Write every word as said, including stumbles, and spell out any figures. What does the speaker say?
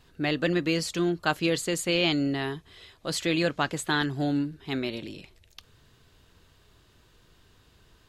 Melbourne में based हूँ काफ़ी अरसे से, एंड ऑस्ट्रेलिया और पाकिस्तान होम है मेरे लिए।